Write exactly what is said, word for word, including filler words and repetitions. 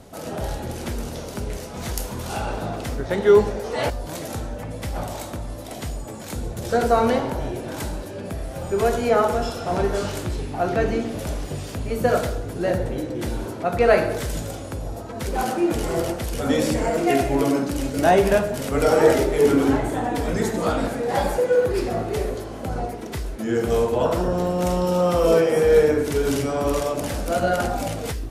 Thank you. Sir सामने शिवा जी यहाँ पर हमारी तरफ, अलका जी इस तरफ लेफ्ट, आपके राइट। नहीं ये हवा